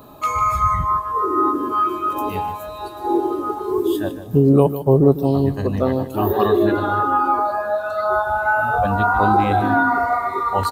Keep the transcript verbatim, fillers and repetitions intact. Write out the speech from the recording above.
Lock खोलो तो पता नहीं। पंजे खोल दिए हैं।